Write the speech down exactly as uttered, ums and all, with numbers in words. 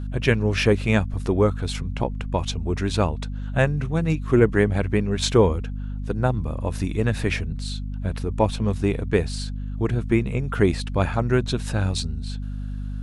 a general shaking up of the workers from top to bottom would result, and when equilibrium had been restored, the number of the inefficients at the bottom of the abyss would have been increased by hundreds of thousands.